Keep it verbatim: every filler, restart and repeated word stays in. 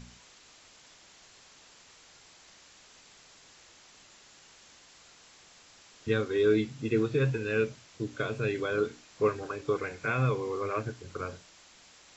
Ya veo, ¿y, y te gustaría tener tu casa igual por el momento rentada o la vas a comprar?